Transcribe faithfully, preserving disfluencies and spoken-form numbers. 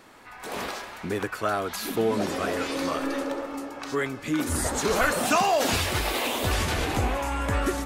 May the clouds formed by your blood bring peace to her soul!